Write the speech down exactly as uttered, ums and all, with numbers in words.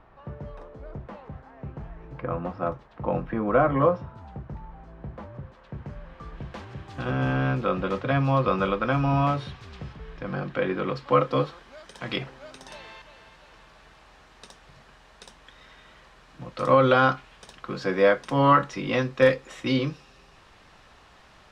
que vamos a configurarlos. Eh, ¿Dónde lo tenemos? ¿Dónde lo tenemos? Se me han perdido los puertos. Aquí. Motorola, Q C D A port, siguiente, sí.